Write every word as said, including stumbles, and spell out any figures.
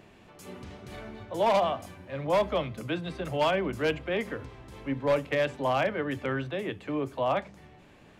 Aloha and welcome to Business in Hawaii with Reg Baker. We broadcast live every Thursday at two o'clock